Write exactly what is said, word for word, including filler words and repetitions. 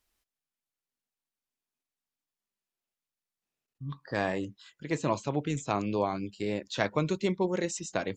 Ok, perché se no stavo pensando anche, cioè, quanto tempo vorresti stare